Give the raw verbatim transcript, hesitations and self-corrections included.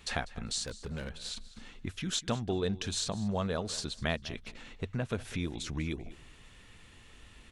"It happens," said the nurse. "If you stumble into someone else's magic, it never feels real."